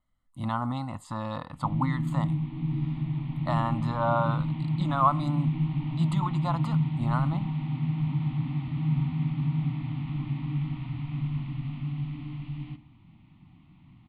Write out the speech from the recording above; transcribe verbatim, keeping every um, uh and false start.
You know what I mean? It's a it's a weird thing. And, uh, you know, I mean, you do what you gotta do. You know what I mean?